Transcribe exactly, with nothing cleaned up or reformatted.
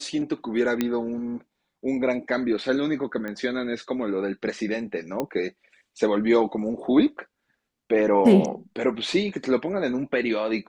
siento que hubiera habido un, un gran cambio. O sea, lo único que mencionan es como lo del presidente, ¿no? Que se volvió como un Hulk, pero, sí. pero pues sí, que te lo pongan en un periódico